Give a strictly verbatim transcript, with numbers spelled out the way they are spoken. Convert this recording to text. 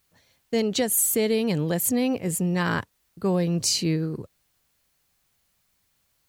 then just sitting and listening is not going to